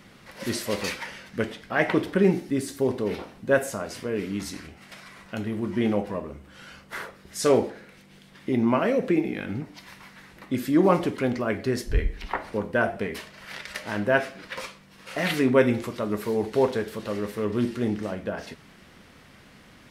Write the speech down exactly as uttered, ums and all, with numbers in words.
this photo. But I could print this photo that size very easily, and it would be no problem. So, in my opinion, if you want to print like this big or that big, and that every wedding photographer or portrait photographer will print like that.